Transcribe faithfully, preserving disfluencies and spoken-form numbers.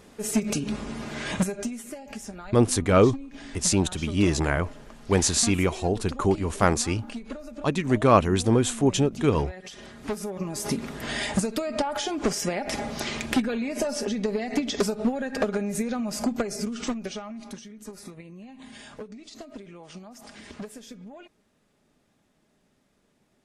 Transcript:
Months ago, it seems to be years now, when Cecilia Holt had caught your fancy, I did regard her as the most fortunate girl. Zato je takšen posvet, ki ga letos že devetič zapored organiziramo skupaj z Društvom državnih tožilcev Slovenije, odlična priložnost, da se še bolj